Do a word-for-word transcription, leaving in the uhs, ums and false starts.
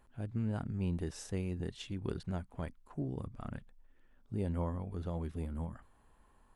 I do not mean to say that she was not quite cool about it. Leonora was always Leonora.